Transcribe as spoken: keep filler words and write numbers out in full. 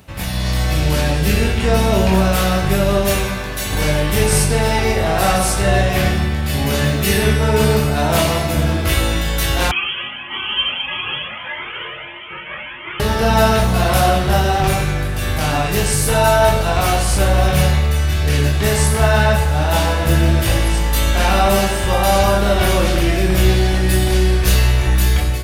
Where you go, I'll go. Where you stay, I'll stay. When you move, I'll move. I'll love, I'll love. How you serve, I'll serve. In this life I'll lose. I will follow you.